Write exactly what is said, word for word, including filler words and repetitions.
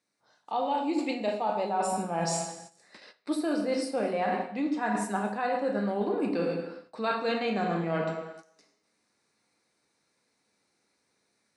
Allah yüz bin defa belasını versin. Bu sözleri söyleyen, dün kendisine hakaret eden oğlu muydu? Kulaklarına inanamıyordu.